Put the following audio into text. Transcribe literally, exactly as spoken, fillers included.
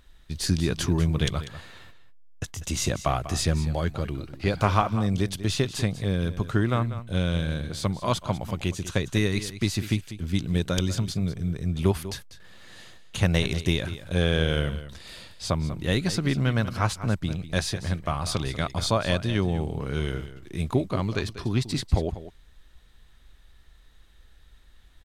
de tidligere touringmodeller. Det, det ser bare, det ser meget godt ud. Her der har den en lidt speciel ting øh, på køleren, øh, som også kommer fra G T tre. Det er jeg ikke specifikt vild med. Der er ligesom sådan en, en luftkanal der, øh, som jeg ikke er så vild med, men resten af bilen er simpelthen bare så lækker. Og så er det jo øh, en god gammeldags puristisk port.